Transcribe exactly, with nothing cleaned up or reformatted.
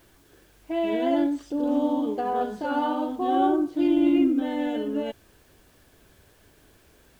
Häststolta sa hon till mig.